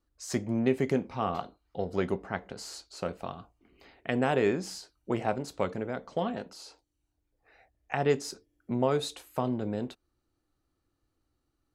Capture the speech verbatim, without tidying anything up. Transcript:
significant part of legal practice so far, and that is we haven't spoken about clients. At its most fundamental,